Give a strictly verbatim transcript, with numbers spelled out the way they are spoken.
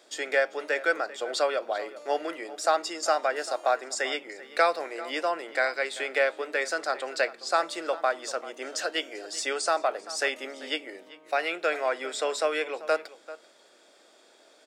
全嘅本地居民總收入為澳門元三千三百一十八點四億元，較同年以當年價計算嘅本地生產總值三千六百二十二點七億元少三百零四點二億元，反映對外要素收益錄得